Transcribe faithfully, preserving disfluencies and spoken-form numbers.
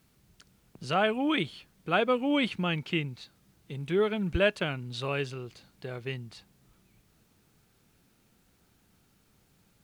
Sei ruhig, bleibe ruhig, mein Kind, in dürren Blättern säuselt der Wind.